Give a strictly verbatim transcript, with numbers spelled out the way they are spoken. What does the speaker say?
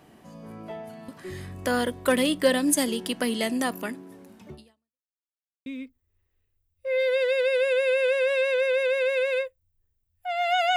तर कढई गरम झाली की पहिल्यांदा आपण